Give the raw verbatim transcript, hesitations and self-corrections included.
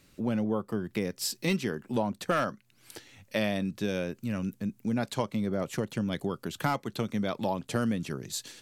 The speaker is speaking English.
when a worker gets injured long term. And, uh, you know, and we're not talking about short term like workers' comp. We're talking about long term injuries.